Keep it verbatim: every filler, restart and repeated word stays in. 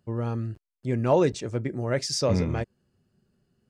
or um, your knowledge of a bit more exercise mm. that makes